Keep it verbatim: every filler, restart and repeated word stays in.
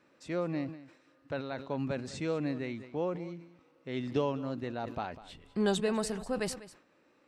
Per la conversione dei cuori e il dono della pace. Nos vemos el jueves